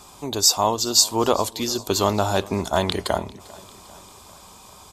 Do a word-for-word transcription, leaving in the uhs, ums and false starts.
des Hauses wurde auf diese Besonderheiten eingegangen.